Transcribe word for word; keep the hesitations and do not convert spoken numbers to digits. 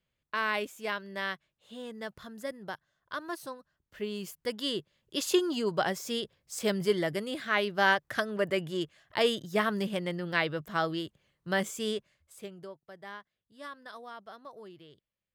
Ice ꯌꯥꯝꯅ ꯍꯦꯟꯅ ꯐꯝꯖꯟꯕ ꯑꯃꯁꯨꯡ ꯐ꯭ꯔꯤꯖꯇꯒꯤ ꯏꯁꯤꯡ ꯌꯨꯕ ꯑꯁꯤ ꯁꯦꯝꯖꯤꯜꯂꯒꯅꯤ ꯍꯥꯏꯕ ꯈꯪꯕꯗꯒꯤ ꯑꯩ ꯌꯥꯝꯅ ꯍꯦꯟꯅ ꯅꯨꯡꯉꯥꯏꯕ ꯐꯥꯎꯏ, ꯃꯁꯤ ꯁꯦꯡꯗꯣꯛꯄꯗ ꯌꯥꯝꯅ ꯑꯋꯥꯕ ꯑꯃ ꯑꯣꯏꯔꯦ꯫